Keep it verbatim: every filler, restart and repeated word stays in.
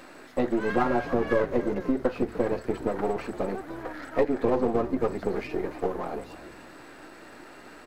egyéni bánásmóddal, egyéni képességfejlesztést megvalósítani, egyúttal azonban igazi közösséget formálni.